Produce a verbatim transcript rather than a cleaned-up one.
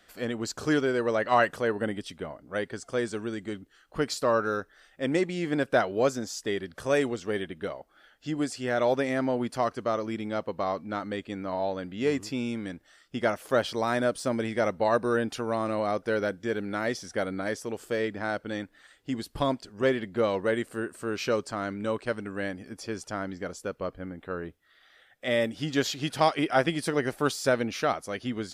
And it was clear that they were like, all right, Clay, we're going to get you going, right? Because Clay's a really good quick starter. And maybe even if that wasn't stated, Clay was ready to go. He was. He had all the ammo. We talked about it leading up about not making the All N B A mm-hmm. team. And he got a fresh lineup. Somebody, he got a barber in Toronto out there that did him nice. He's got a nice little fade happening. He was pumped, ready to go, ready for, for showtime. No Kevin Durant. It's his time. He's got to step up, him and Curry. And he just, he taught, I think he took like the first seven shots. Like he was